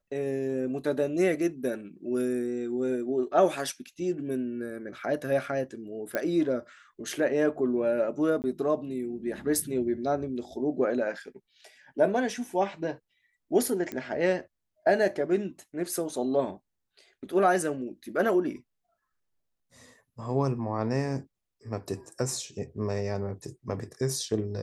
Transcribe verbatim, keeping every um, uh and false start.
آآ متدنية جدًا و و وأوحش بكتير من من حياتها هي حاتم، وفقيرة ومش لاقي آكل، وأبويا بيضربني وبيحبسني وبيمنعني من الخروج وإلى آخره. لمّا أنا أشوف واحدة وصلت لحياة أنا كبنت نفسي أوصل لها، بتقول عايزة أموت، يبقى أنا أقول إيه؟ ما هو المعاناة ما بتتقاسش، ما يعني ما, بتت... ما بتقاسش ال-